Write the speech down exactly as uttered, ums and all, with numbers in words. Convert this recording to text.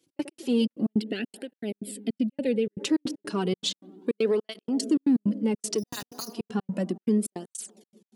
Second Fig went back to the prince, and together they returned to the cottage, where they were led into the room next to that occupied by the princess.